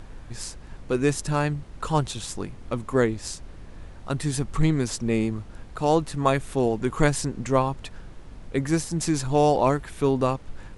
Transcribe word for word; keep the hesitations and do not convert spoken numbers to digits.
but this time consciously of grace. Unto supremest name, called to my full, the crescent dropped, existence's whole arc filled up,